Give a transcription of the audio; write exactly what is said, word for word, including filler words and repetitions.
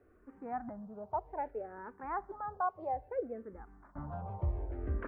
share, dan juga subscribe ya. Kreasi mantap ya, sajian sedap.